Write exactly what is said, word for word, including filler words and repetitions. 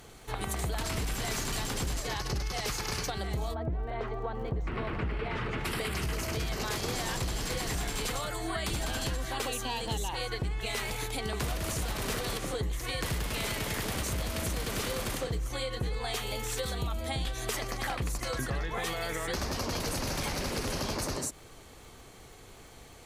Bitches fly with the flash, got the shot in the cash. Tryna ball like the magic while niggas smoke with the ass. Baby, whisper in my ear, I can this. Get all the way on you. Pussy niggas scared of the game. And the rough is something really putting fear to the game. Step into the building, put it clear to the lane. Ain't feeling my pain, take a couple skills to the brain. Ain't feeling you niggas happy to get into the